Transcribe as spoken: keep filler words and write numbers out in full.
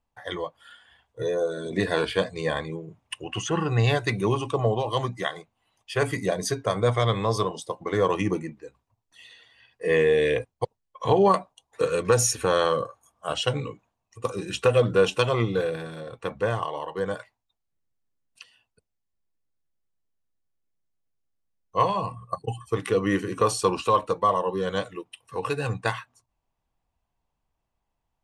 حلوة، آآ ليها شأن يعني و وتُصِر إن هي تتجوّزه كان موضوع غامض يعني شاف يعني سِت عندها فعلًا نظرة مستقبلية رهيبة جدًا. آآ هو آآ بس فعشان ت اشتغل ده اشتغل تبّاع على عربية نقل. آه، في الك بيكسّر واشتغل تبّاع على عربية نقل و فواخدها من تحت.